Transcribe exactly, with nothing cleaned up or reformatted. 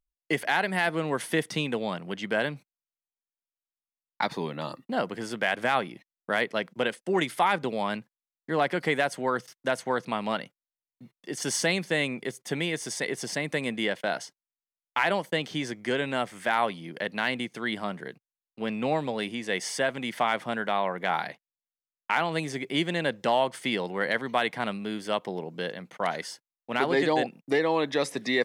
if Adam Hadwin were fifteen to one, would you bet him? Absolutely not. No, because it's a bad value, right? Like, but at forty-five to one, you're like, okay, that's worth that's worth my money. It's the same thing. It's to me, it's the same. It's the same thing in D F S. I don't think he's a good enough value at ninety-three hundred when normally he's a seventy-five hundred dollar guy. I don't think he's a, even in a dog field where everybody kind of moves up a little bit in price. When but I look they at don't, the, they don't adjust the D F